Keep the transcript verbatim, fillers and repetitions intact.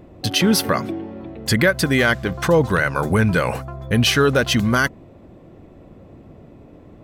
to choose from. To get to the active programmer window, ensure that you max